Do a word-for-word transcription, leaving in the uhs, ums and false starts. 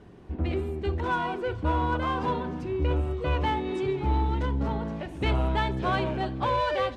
Bist du Kreisel oder Hund, bist lebendig oder tot, bist ein Teufel oder